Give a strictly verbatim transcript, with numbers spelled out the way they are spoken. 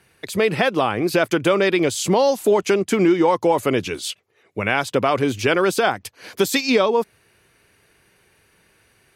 made headlines after donating a small fortune to New York orphanages. When asked about his generous act, the C E O of